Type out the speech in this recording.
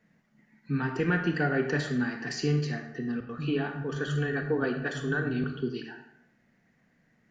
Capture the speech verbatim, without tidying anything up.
Matematika gaitasuna eta zientzia-teknologia osasunerako gaitasunak neurtu dira.